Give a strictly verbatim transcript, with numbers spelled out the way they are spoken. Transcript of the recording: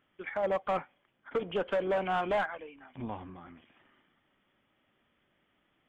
الحلقة حجة لنا لا علينا. اللهم آمين.